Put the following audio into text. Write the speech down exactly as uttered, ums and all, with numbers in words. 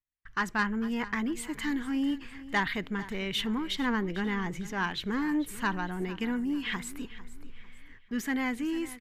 از برنامه انیس تنهایی در خدمت شما شنوندگان عزیز و ارجمند سروران گرامی هستیم. دوستان عزیز،